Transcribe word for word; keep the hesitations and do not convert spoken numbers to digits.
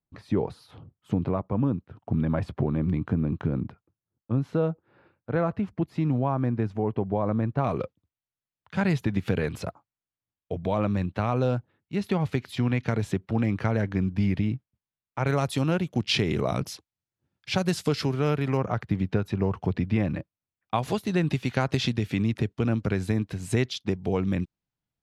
Xios. Sunt la pământ, cum ne mai spunem din când în când. Însă, relativ puțini oameni dezvoltă o boală mentală. Care este diferența? O boală mentală este o afecțiune care se pune în calea gândirii, a relaționării cu ceilalți și a desfășurărilor activităților cotidiene. Au fost identificate și definite până în prezent zeci de boli mentale.